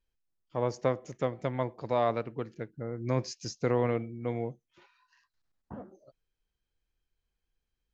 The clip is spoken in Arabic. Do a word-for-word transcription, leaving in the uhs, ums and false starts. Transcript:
خلاص تم تم تم القضاء على رجولتك، نو تستوستيرون والنمو.